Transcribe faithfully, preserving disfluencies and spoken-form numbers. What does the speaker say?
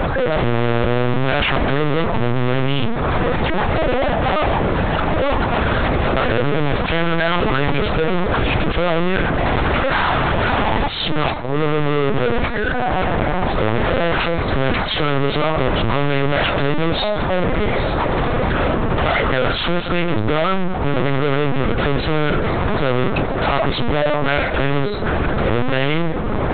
Top is right on that thing.